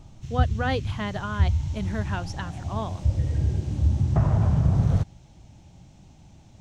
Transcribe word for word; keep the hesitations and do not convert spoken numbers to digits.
What right had I in her house after all?